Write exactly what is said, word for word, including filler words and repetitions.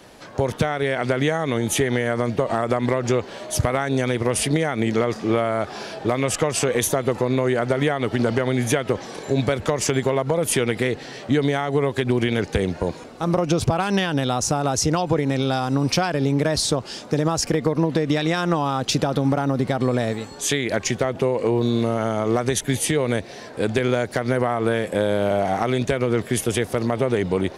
Portare ad Aliano insieme ad Ambrogio Sparagna nei prossimi anni. L'anno scorso è stato con noi ad Aliano, quindi abbiamo iniziato un percorso di collaborazione che io mi auguro che duri nel tempo. Ambrogio Sparagna nella sala Sinopoli, nell'annunciare l'ingresso delle Maschere Cornute di Aliano, ha citato un brano di Carlo Levi. Sì, ha citato un, la descrizione del carnevale eh, all'interno del Cristo si è fermato ad Eboli.